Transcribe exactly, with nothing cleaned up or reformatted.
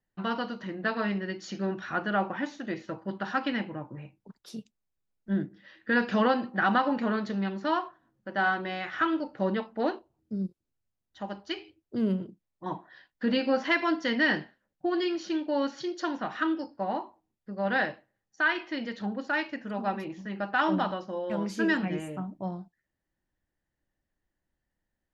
안 받아도 된다고 했는데 지금 받으라고 할 수도 있어. 그것도 확인해 보라고 해. 오케이. 응. 그래서 결혼, 남아공 결혼증명서, 그 다음에 한국 번역본, 응, 적었지? 응, 어. 그리고 세 번째는 혼인신고 신청서, 한국 거, 그거를 사이트, 이제 정부 사이트 들어가면 청소. 있으니까 어, 다운받아서 영신 쓰면 다 돼. 있어. 어.